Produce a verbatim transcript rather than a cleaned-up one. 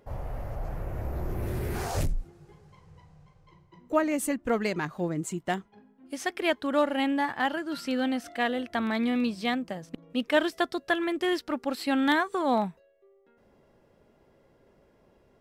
¿Cuál es el problema, jovencita? Esa criatura horrenda ha reducido en escala el tamaño de mis llantas. Mi carro está totalmente desproporcionado.